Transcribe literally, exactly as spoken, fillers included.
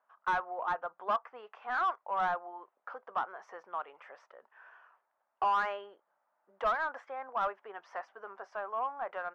I will either block the account or I will click the button that says not interested. I don't understand why we've been obsessed with them for so long. I don't